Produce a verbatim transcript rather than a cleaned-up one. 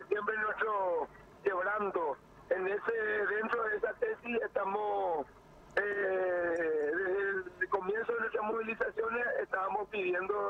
siempre nuestro quebranto. En ese, dentro de esa tesis estamos, eh, desde el comienzo de nuestras movilizaciones, estábamos pidiendo